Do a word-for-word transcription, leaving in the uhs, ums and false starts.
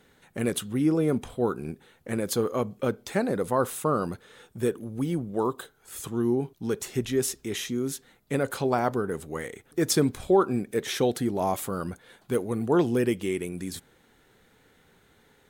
And it's really important, and it's a, a, a tenet of our firm that we work through litigious issues in a collaborative way. It's important at Schulte Law Firm that when we're litigating these